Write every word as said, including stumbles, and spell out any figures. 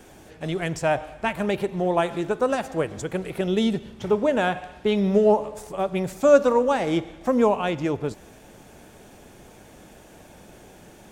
and you enter, that can make it more likely that the left wins. It can, it can lead to the winner being, more, uh, being further away from your ideal position.